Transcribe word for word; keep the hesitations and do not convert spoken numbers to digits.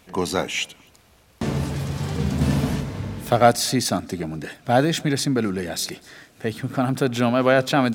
گذشت. فقط سی سانت دیگه مونده. بعدش میرسیم به لوله اصلی. فکر میکنم تا جمعه باید چمدون